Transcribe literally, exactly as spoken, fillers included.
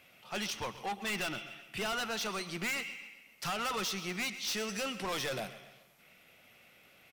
Haliçport, Ok Meydanı, Piyadepaşa gibi, Tarlabaşı gibi çılgın projeler.